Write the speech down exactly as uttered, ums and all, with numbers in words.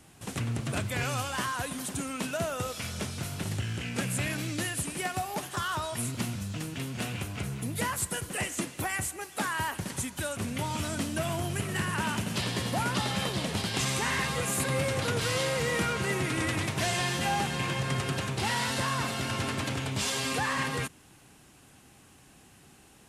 The girl I used to love that's in this yellow house. Yesterday she passed me by. She doesn't wanna know me now. Oh, can you see the real me? Can you? Can you? Can you?